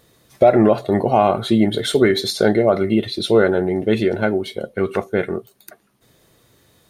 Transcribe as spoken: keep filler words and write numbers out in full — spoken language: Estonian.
Pärnu laht on koha sigimiseks sobiv, sest see on kevadel kiiresti soojenev ning vesi on hägus ja eutrofeerunud.